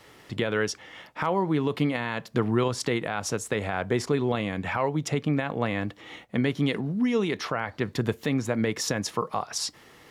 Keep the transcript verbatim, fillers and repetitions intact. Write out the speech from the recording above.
together is how are we looking at the real estate assets they had, basically land. How are we taking that land and making it really attractive to the things that make sense for us?